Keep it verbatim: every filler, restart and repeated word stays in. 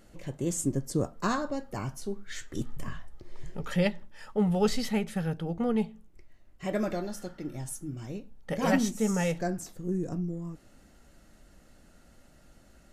Delikatessen dazu, aber dazu später. Okay. Und was ist heute für ein Tag, Moni? Heute haben wir Donnerstag, den ersten Mai. Der ganz, erste Mai. Ganz früh am Morgen.